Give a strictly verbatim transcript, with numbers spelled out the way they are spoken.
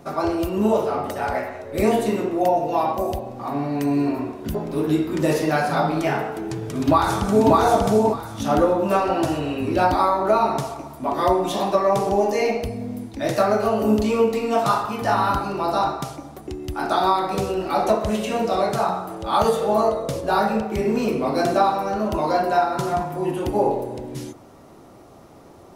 Nakalingin mo, sabi sa akin. Ngayon, sinubukan ko nga po ang tulikod na sinasabi niya. Lumasok po sa loob ng ilang araw lang. Makaubos ang dalawang bote. Eh talagang unti-unting nakakita ang aking mata. At ang aking alta presyon talaga. Alos o laging pirmi. Maganda ang ano, maganda ang puso ko.